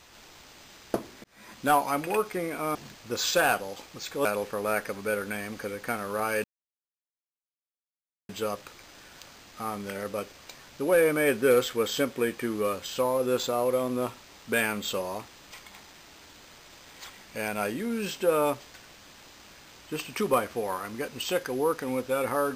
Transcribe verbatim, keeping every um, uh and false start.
Now I'm working on the saddle, the skull saddle for lack of a better name, because it kind of rides up on there. But the way I made this was simply to uh, saw this out on the bandsaw, and I used uh, just a two by four. I'm getting sick of working with that hard